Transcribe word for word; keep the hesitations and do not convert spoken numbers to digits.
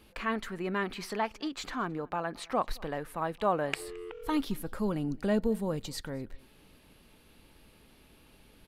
Count with the amount you select each time your balance drops below five dollars. Thank you for calling Global Voyages Group.